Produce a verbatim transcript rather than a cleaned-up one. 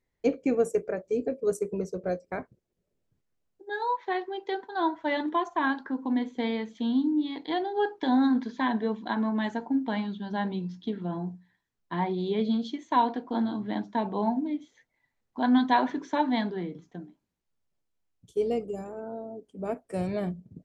tempo que você pratica, que você começou a praticar? Não, faz muito tempo não. Foi ano passado que eu comecei assim. E eu não vou tanto, sabe? Eu, eu mais acompanho os meus amigos que vão. Aí a gente salta quando o vento tá bom, mas quando não tá, eu fico só vendo eles também. Que legal, que bacana.